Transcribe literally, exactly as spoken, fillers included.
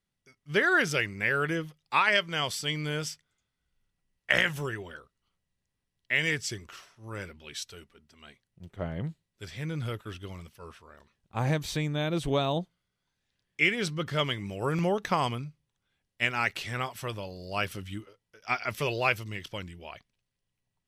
there is a narrative. I have now seen this everywhere, and it's incredibly stupid to me. Okay. That Hendon Hooker's going in the first round. I have seen that as well. It is becoming more and more common, and I cannot for the life of you, I, for the life of me, explain to you why.